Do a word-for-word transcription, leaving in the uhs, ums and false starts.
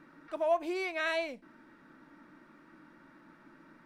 ก็เพราะว่าพี่ไง